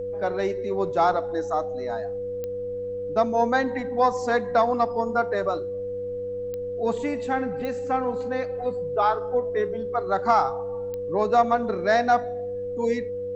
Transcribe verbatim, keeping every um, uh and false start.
कर रही थी वो जार अपने साथ ले आया। The moment it was set down upon the table, उसी क्षण जिस क्षण उसने उस जार को टेबल पर रखा, Rosamond rain up to it